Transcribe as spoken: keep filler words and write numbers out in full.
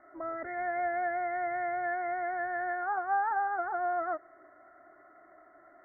मारे